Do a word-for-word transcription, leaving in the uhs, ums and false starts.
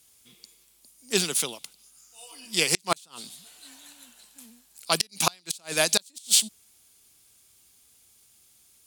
Isn't it, Philip? Oh, yeah. yeah, he's my son. I didn't pay him to say that. That's just